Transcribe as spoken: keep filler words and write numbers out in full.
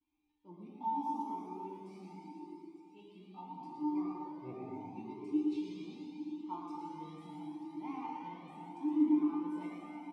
But we also are going to take you out into the world. Mm-hmm. We will teach you how to do this and how to do that, but at the same time now, it's like